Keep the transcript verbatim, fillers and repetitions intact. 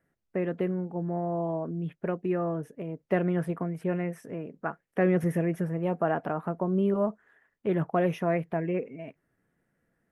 pero tengo como mis propios eh, términos y condiciones, eh, va, términos y servicios sería para trabajar conmigo, en los cuales yo estable,